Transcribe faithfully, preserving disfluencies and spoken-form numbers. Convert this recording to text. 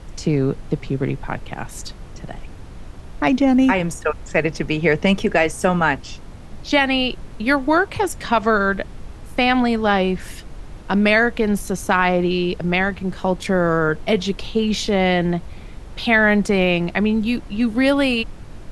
to the Puberty Podcast today. Hi, Jenny. I am so excited to be here. Thank you guys so much. Jenny, your work has covered family life, American society, American culture, education, parenting. I mean, you, you really